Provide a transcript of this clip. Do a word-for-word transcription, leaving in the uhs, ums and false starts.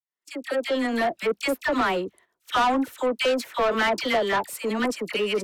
ചിത്രത്തിൽ നിന്ന് വ്യത്യസ്തമായി ഫൗണ്ട് ഫൂട്ടേജ് ഫോർമാറ്റിലല്ല സിനിമ ചിത്രീകരിച്ചത്.